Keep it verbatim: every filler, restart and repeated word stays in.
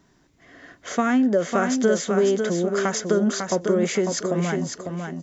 Find the fastest way to Customs Operations Command.